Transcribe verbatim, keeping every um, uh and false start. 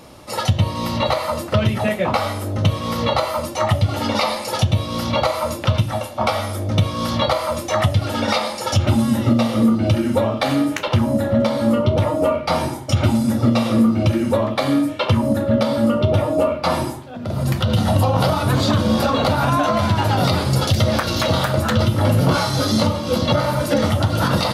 thirty seconds.